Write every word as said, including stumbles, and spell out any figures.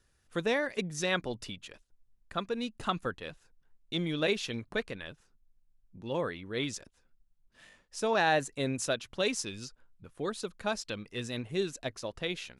For there example teacheth, company comforteth, emulation quickeneth, glory raiseth. So as in such places the force of custom is in his exaltation,